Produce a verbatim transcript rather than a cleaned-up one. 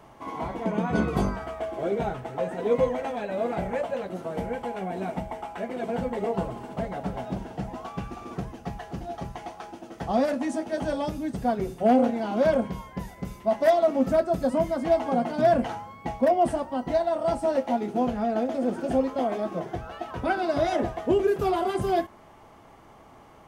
Ah, caray. Oigan, le salió muy buena bailadora. Rétela, compadre, rétela a bailar. Ya que le presto el micrófono. Venga, venga. A ver, dice que es de Long Beach, California. A ver, para todas las muchachas que son nacidas por acá, a ver, ¿cómo zapatea la raza de California? A ver, avéntese usted solita bailando. Váyale, a ver, un grito a la raza de...